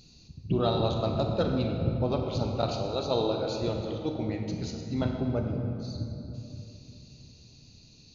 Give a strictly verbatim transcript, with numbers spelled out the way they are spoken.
Durant l'esmentat termini poden presentar-se les al·legacions dels documents que s'estimen convenients.